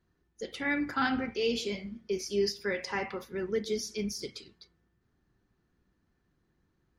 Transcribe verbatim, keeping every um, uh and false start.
The term congregation is used for a type of religious institute.